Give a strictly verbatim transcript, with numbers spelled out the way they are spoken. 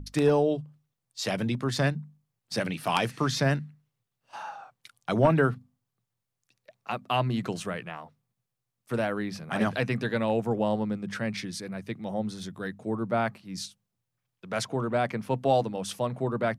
still seventy percent, seventy-five percent? I wonder. I'm Eagles right now for that reason. I, know. I, I think they're going to overwhelm them in the trenches, and I think Mahomes is a great quarterback. He's the best quarterback in football, the most fun quarterback